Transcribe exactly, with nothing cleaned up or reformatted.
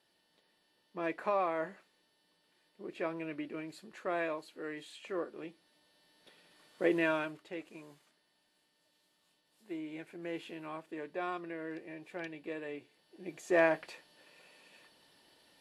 my car, which I'm going to be doing some trials very shortly. Right now I'm taking the information off the odometer and trying to get a, an exact